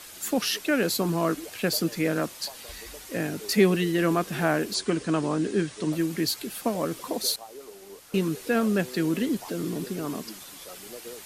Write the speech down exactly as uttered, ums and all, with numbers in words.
forskare som har presenterat eh, teorier om att det här skulle kunna vara en utomjordisk farkost. Inte en meteorit eller någonting annat.